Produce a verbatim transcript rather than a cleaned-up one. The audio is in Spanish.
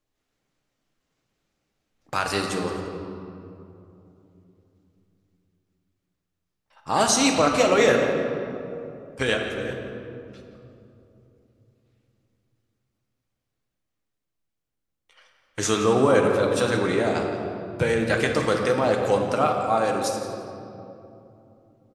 Parce, yo. Ah, sí, por aquí a lo oyeron. Vea, vea. Eso es lo bueno, que da mucha seguridad. Pero ya que tocó el tema de contra, a ver, usted.